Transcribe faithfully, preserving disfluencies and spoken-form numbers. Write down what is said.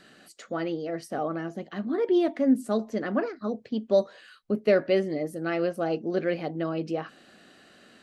twenty or so. And I was like, I want to be a consultant. I want to help people with their business. And I was like, literally had no idea